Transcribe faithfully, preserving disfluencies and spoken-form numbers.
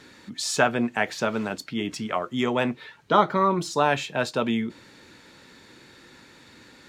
seven x seven, that's P A T R E O N dot com slash S W.